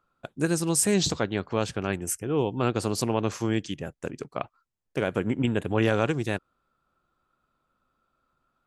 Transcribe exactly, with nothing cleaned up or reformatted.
全然その選手とかには詳しくないんですけど、まあなんかそのその場の雰囲気であったりとか、だからやっぱりみ、みんなで盛り上がるみたいな